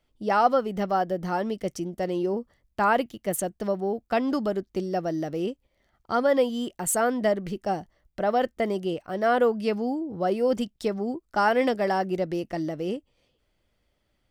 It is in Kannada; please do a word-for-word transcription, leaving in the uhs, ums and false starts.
ಯಾವ ವಿಧವಾದ ಧಾರ್ಮಿಕ ಚಿಂತನೆಯೋ ತಾರ್ಕಿಕ ಸತ್ವವೋ ಕಂಡು ಬರುತ್ತಿಲ್ಲವಲ್ಲವೇ, ಅವನ ಈ ಅಸಾಂದರ್ಭಿಕ ಪ್ರವರ್ತನೆಗೆ ಅನಾರೋಗ್ಯವೂ ವಯೋಧಿಕ್ಯವೂ ಕಾರಣಗಳಾಗಿರಬೇಕಲ್ಲವೇ,